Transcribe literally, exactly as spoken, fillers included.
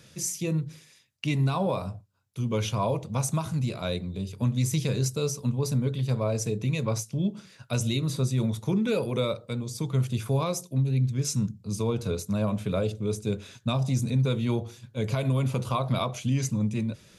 Ein bisschen genauer drüber schaut, was machen die eigentlich und wie sicher ist das und wo sind möglicherweise Dinge, was du als Lebensversicherungskunde oder wenn du es zukünftig vorhast, unbedingt wissen solltest. Naja, und vielleicht wirst du nach diesem Interview äh, keinen neuen Vertrag mehr abschließen und den